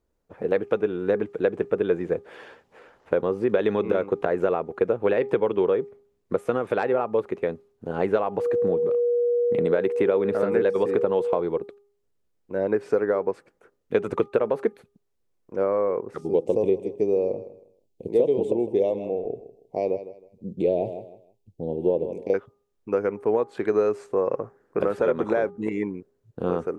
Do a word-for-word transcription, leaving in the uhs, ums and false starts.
لعبه بادل، لعبه لعبه البادل لذيذه يعني. فاهم قصدي؟ بقى لي مده امم. كنت عايز العب وكده، ولعبت برضو قريب. بس انا في العادي بلعب باسكت يعني، انا عايز العب باسكت موت بقى. يعني بقى لي كتير قوي نفسي انا انزل لعب باسكت نفسي انا واصحابي برضو. انا نفسي ارجع باسكت. انت كنت بتلعب باسكت؟ اه طب بس وبطلت اتصبت ليه؟ كده. جالي اتصبت ولا؟ غضروف يا عم وحالة. يا الموضوع ده. ده كان ده كان في ماتش كده يا اسطى، كنا الف مش عارف سلامة يا اخويا. بنلعب مين اه. مثلا.